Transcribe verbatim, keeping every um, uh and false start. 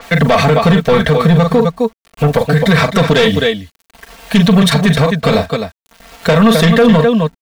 pocket ବାହାର କରି ପଇଠ କରିବାକୁ ମୁଁ ପକେଟରେ ହାତ ପୁରାଇଲି, କିନ୍ତୁ ମୋ ଛାତି ଧକ୍ କଲା, କାରଣ ସେଇଟା